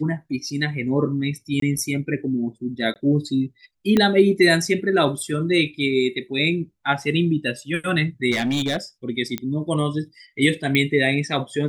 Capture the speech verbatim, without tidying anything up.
unas piscinas enormes, tienen siempre como sus jacuzzi y, la, y te dan siempre la opción de que te pueden hacer invitaciones de amigas, porque si tú no conoces, ellos también te dan esa opción